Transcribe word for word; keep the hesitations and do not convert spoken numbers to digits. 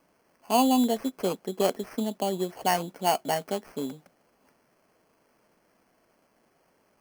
How long does it take to get to Singapore Youth Flying Club by taxi?